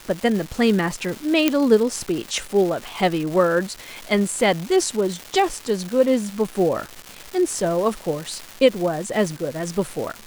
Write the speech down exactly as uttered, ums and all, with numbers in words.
But then the playmaster made a little speech full of heavy words and said this was just as good as before. And so, of course, it was as good as before.